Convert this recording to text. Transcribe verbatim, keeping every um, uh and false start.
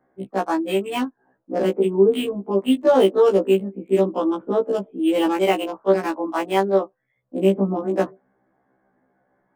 esta pandemia, de retribuir un poquito de todo lo que ellos hicieron por nosotros y de la manera que nos fueron acompañando en esos momentos